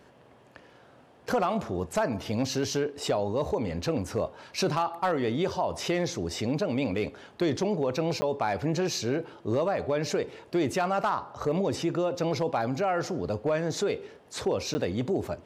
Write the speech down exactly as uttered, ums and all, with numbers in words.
特朗普暂停实施小额豁免政策，是他二月一号签署行政命令，对中国征收百分之十额外关税，对加拿大和墨西哥征收百分之二十五的关税措施的一部分。